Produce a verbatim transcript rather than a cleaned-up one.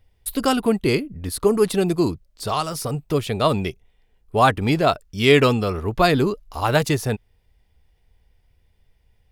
పుస్తకాలు కొంటే డిస్కౌంట్ వచ్చినందుకు చాలా సంతోషంగా ఉంది. వాటి మీద ఏడొందల రూపాయలు ఆదా చేశాను!